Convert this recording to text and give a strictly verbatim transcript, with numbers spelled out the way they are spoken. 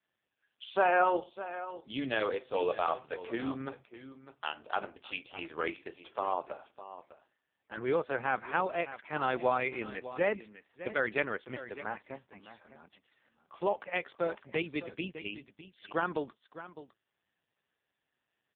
Sal, Sal, you know it's all about the Coombe and Adam Pachiti's racist father. And we also have How X Can I Y in This Z, the very generous Mister Macker, thank you so much. Clock expert David Beattie, scrambled, scrambled.